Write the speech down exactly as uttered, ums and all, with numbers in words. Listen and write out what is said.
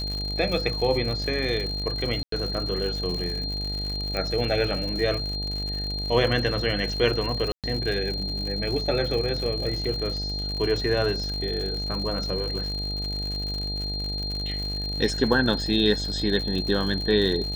tengo este hobby, no sé por qué me interesa tanto leer sobre la Segunda Guerra Mundial. Obviamente no soy un experto, ¿no? Pero siempre me, me gusta leer sobre eso. Hay ciertas curiosidades que están buenas saberlas. Es que bueno, sí, eso sí, definitivamente